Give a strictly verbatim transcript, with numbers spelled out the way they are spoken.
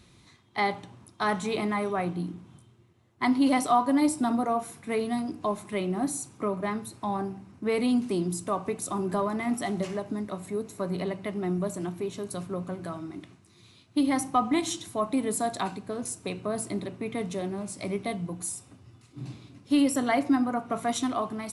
at R G N I Y D. And he has organized number of training of trainers programs on varying themes, topics on governance and development of youth for the elected members and officials of local government. He has published forty research articles, papers in reputed journals, edited books. He is a life member of Professional Organization